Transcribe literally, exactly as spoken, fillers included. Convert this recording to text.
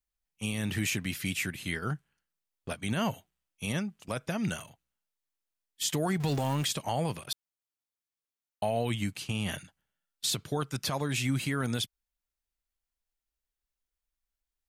and who should be featured here, let me know and let them know. Story belongs to all of us. All you can. Support the tellers you hear in this.